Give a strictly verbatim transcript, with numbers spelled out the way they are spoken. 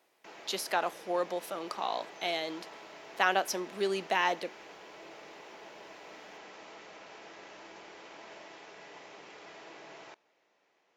just got a horrible phone call and found out some really bad de-